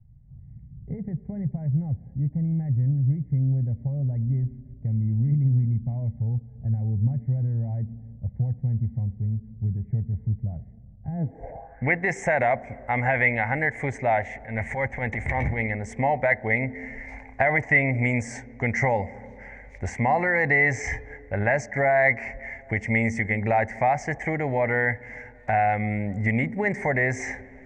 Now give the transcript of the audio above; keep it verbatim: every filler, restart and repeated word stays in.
If it's twenty-five knots, you can imagine reaching with a foil like this can be really, really powerful, and I would much rather ride a four twenty front wing with a shorter fuselage. As with this setup, I'm having a one hundred fuselage and a four twenty front wing and a small back wing. Everything means control. The smaller it is, the less drag, which means you can glide faster through the water. Um, you need wind for this.